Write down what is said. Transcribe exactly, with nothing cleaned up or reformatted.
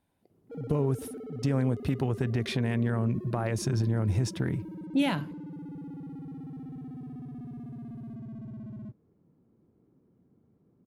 both dealing with people with addiction and your own biases and your own history. Yeah.